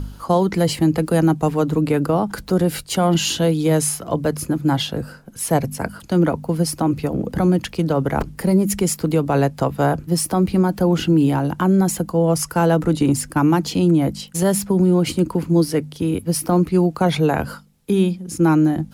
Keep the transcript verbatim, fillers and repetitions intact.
Hołd dla świętego Jana Pawła drugiego, który wciąż jest obecny w naszych sercach. W tym roku wystąpią Promyczki Dobra, Krenickie Studio Baletowe, wystąpi Mateusz Mijal, Anna Sokołowska, Ala Brudzińska, Maciej Nieć, Zespół Miłośników Muzyki, wystąpi Łukasz Lech i znany